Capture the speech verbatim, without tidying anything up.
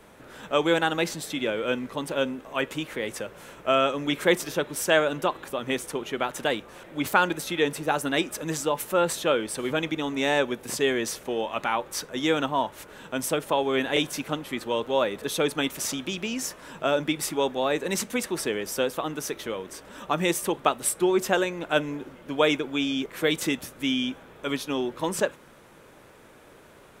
Uh, we're an animation studio and, content and I P creator, uh, and we created a show called Sarah and Duck that I'm here to talk to you about today. We founded the studio in two thousand eight, and this is our first show, so we've only been on the air with the series for about a year and a half, and so far we're in eighty countries worldwide. The show's made for C B B S uh, and B B C Worldwide, and it's a preschool series, so it's for under six-year-olds. I'm here to talk about the storytelling and the way that we created the original concept.